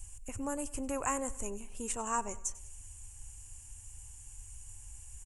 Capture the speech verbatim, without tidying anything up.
If money can do anything, he shall have it.